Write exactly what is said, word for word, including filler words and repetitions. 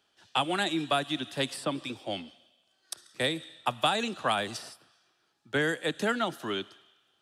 I want to invite you to take something home, okay? Abide in Christ, bear eternal fruit,